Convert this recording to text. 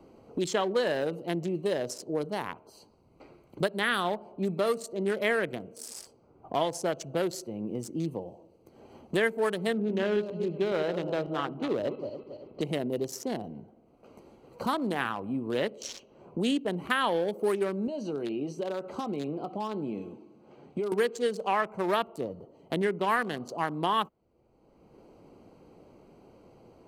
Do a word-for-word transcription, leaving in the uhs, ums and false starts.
We shall live and do this or that. But now you boast in your arrogance. All such boasting is evil. Therefore, to him who knows to do good and does not do it, to him it is sin. Come now, you rich, weep and howl for your miseries that are coming upon you. Your riches are corrupted, and your garments are moth.